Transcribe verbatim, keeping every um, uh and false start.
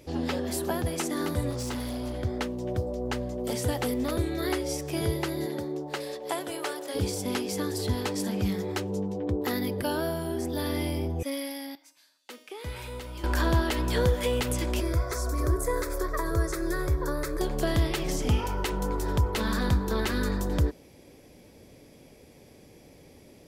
I swear they sound innocent. It's like they're on my skin. Every word they say sounds just like him. And it goes like this. We'll get in your car and you'll need to kiss me. We'll talk for hours and lie on the backseat. Uh-huh, uh-huh.